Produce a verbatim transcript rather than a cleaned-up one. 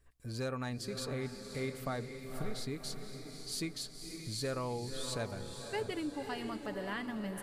zero nine six eight, eight five three six, six zero seven. Pwede rin po kayo magpadala ng mensahe